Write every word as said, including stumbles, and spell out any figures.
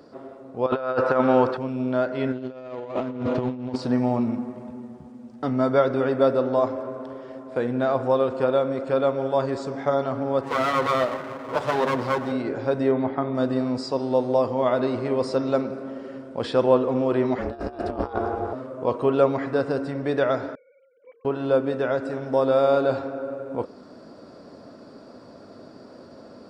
ولا تموتن إلا وأنتم مسلمون. أما بعد، عباد الله، فإن أفضل الكلام كلام الله سبحانه وتعالى، وخير الهدي هدي محمد صلى الله عليه وسلم، وشر الأمور محدثاتها، وكل محدثة بدعة، وكل بدعة ضلالة.